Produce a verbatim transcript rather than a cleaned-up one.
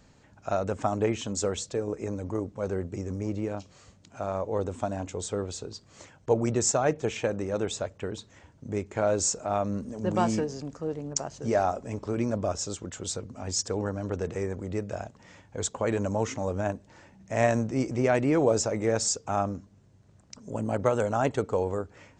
Uh, the foundations are still in the group, whether it be the media uh, or the financial services. But we decide to shed the other sectors because um, the we, buses, including the buses. Yeah, including the buses, which was, a, I still remember the day that we did that. It was quite an emotional event. And the, the idea was, I guess, um, when my brother and I took over,